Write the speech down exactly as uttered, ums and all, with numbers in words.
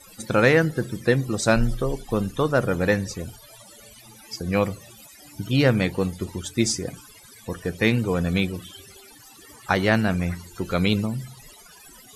mostraré ante tu templo santo con toda reverencia. Señor, guíame con tu justicia, porque tengo enemigos. Alláname tu camino